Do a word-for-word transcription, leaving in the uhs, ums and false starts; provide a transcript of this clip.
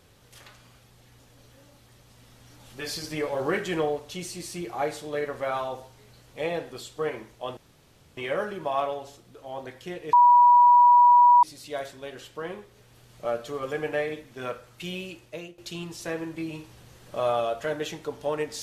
This is the original T C C isolator valve and the spring. On the early models, on the kit is T C C isolator spring uh, to eliminate the P eighteen seventy uh, transmission components